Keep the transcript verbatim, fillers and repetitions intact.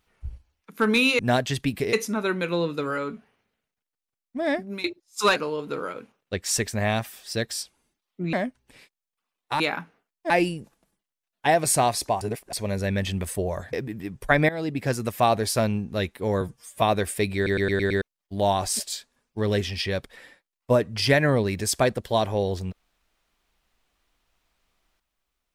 For me, not just because it's another middle of the road. Eh. Maybe slight middle of the road. Like six and a half, six. Yeah. Okay. I, yeah. I I have a soft spot for this one, as I mentioned before, primarily because of the father-son, like, or father figure lost relationship. But generally, despite the plot holes and